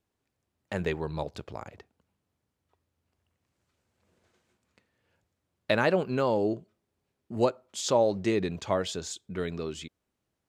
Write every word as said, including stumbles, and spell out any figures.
and they were multiplied. And I don't know what Saul did in Tarsus during those years.